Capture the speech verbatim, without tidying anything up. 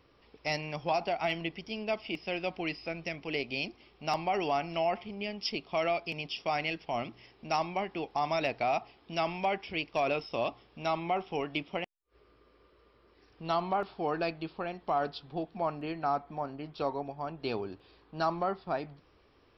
And what are, I am repeating the features of Purishan temple again. Number one, North Indian Shikhara in its final form. Number two, Amalaka. Number three, Colosseum. Number four, different. Number four, like different parts, Bhuk Mandir, Nath Mandir, Jagamohan, Deul. Number five.